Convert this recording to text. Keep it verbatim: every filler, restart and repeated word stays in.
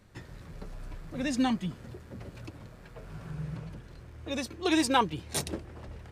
Look at this numpty. Look at this, look at this numpty.